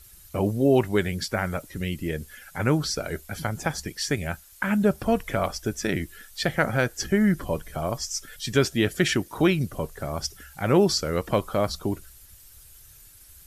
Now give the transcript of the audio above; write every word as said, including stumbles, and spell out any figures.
award-winning stand-up comedian, and also a fantastic singer and a podcaster too. Check out her two podcasts. She does the Official Queen podcast and also a podcast called